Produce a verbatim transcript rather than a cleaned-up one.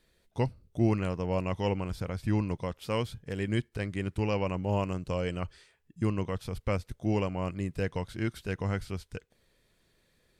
kuunneltavana kolmannes eräs Junnu-katsaus, eli nyttenkin tulevana maanantaina Junnu-katsaus päästy kuulemaan niin T kaksikymmentäyksi, T kahdeksantoista,